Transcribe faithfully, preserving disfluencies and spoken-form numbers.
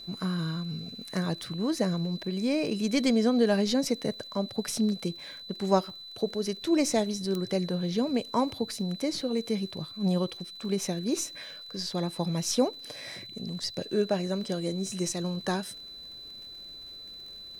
à, à Toulouse, à Montpellier. Et l'idée des maisons de la région, c'est d'être en proximité, de pouvoir proposer tous les services de l'hôtel de région, mais en proximité sur les territoires. On y retrouve tous les services, que ce soit la formation. Et donc, c'est pas eux, par exemple, qui organisent des salons de taf